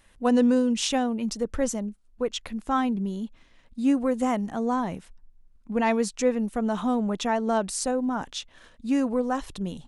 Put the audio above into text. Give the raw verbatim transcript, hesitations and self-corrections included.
When the moon shone into the prison which confined me, you were then alive. When I was driven from the home which I loved so much, you were left me.